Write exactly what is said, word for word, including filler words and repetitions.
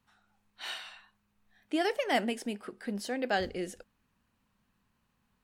The other thing that makes me c- concerned about it is